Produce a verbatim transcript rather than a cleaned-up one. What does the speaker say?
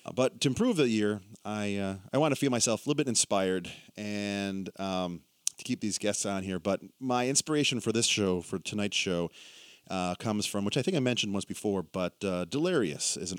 Uh, but to improve the year, I uh, I want to feel myself a little bit inspired and um, to keep these guests on here. But my inspiration for this show, for tonight's show, uh, comes from, which I think I mentioned once before, but uh, Delirious is an